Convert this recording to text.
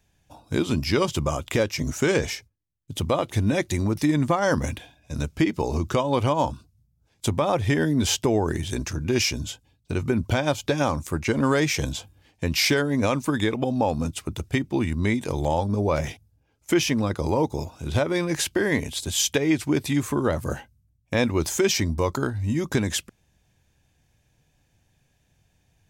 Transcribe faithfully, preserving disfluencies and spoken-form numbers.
isn't just about catching fish. It's about connecting with the environment and the people who call it home. It's about hearing the stories and traditions that have been passed down for generations and sharing unforgettable moments with the people you meet along the way. Fishing like a local is having an experience that stays with you forever. And with Fishing Booker, you can experience